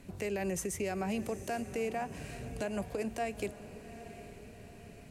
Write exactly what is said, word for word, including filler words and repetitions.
La necesidad más importante era darnos cuenta de que